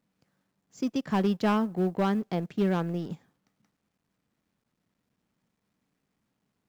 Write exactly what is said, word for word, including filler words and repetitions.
Siti Khalijah Gu Juan and P Ramlee